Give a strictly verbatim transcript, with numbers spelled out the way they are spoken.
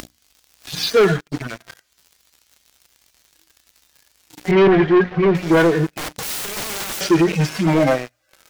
Serve together. Community group, community together in the city in some way.